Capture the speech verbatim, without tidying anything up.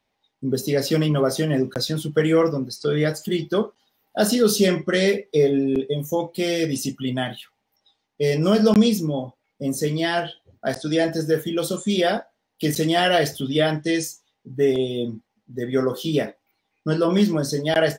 Investigación e Innovación en Educación Superior, donde estoy adscrito, ha sido siempre el enfoque disciplinario. Eh, no es lo mismo enseñar a estudiantes de filosofía que enseñar a estudiantes de, de biología. No es lo mismo enseñar a